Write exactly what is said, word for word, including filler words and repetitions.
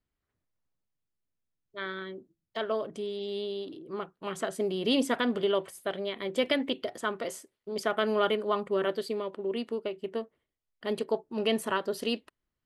Nah, kalau di ma- masak sendiri, misalkan beli lobsternya aja kan tidak sampai, s- misalkan ngeluarin uang dua ratus lima puluh ribu kayak gitu, kan cukup mungkin seratus ribu.